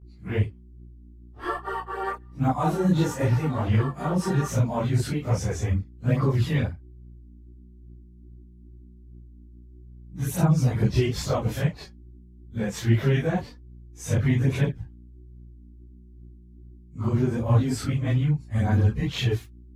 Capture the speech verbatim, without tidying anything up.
Great. Now, other than just editing audio, I also did some audio suite processing, like over here. This sounds like a tape stop effect. Let's recreate that. Separate the clip. Go to the audio suite menu and under pitch shift,